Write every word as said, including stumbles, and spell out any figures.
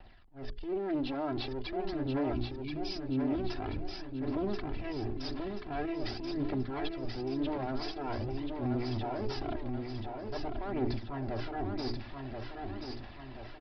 With Peter and John, she returned to the bridge. In the meantime, her little companions, having seen and conversed with the angel outside, and the angel outside, and the angel outside, departing to find their friends.